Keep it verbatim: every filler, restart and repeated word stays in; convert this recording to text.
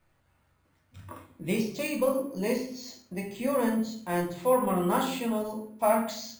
This table lists the current and former national parks